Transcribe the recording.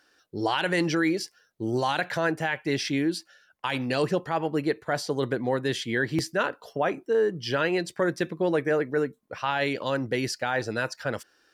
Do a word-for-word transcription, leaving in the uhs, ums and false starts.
A lot of injuries, a lot of contact issues. I know he'll probably get pressed a little bit more this year. He's not quite the Giants prototypical, like they like really high on base guys, and that's kind of